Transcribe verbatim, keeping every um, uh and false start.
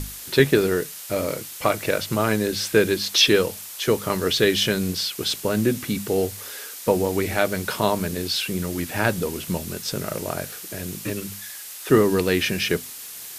particular uh, podcast, mine, is that it's chill, chill conversations with splendid people. But what we have in common is, you know, we've had those moments in our life, and, and through a relationship